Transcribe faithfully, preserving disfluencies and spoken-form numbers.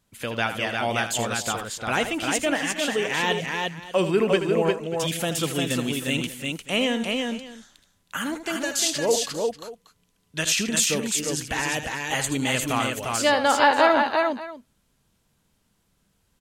filled out yet, all that sort of stuff. But I think he's going to actually add a little bit more defensively than we think. And and I don't think that stroke, that shooting stroke is as bad as we may have thought it was. Yeah, no, I don't.